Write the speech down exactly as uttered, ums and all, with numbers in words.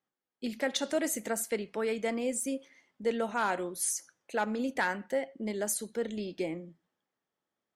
Il calciatore si trasferì poi ai danesi dello Aarhus, club militante nella Superligaen.